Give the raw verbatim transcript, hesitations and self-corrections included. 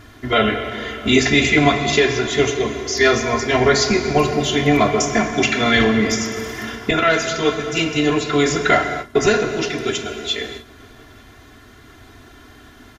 Далее. Если еще им отвечать за все, что связано с Днем России, то, может, лучше и не надо снять Пушкина на его месте. Мне нравится, что в этот день день русского языка. Вот за это Пушкин точно отвечает.